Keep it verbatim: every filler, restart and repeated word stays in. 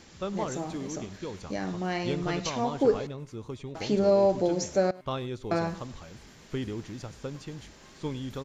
但骂人就有点掉价。眼看着大妈是白娘子和雄黄酒露出真脸，大爷也索性摊牌子，飞流直下三千纸，送你一张